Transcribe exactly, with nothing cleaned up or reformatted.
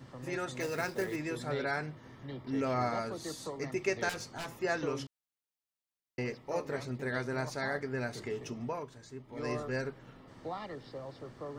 deciros que durante el vídeo saldrán las etiquetas hacia los eh, otras entregas de la saga de las que he hecho un box, así podéis ver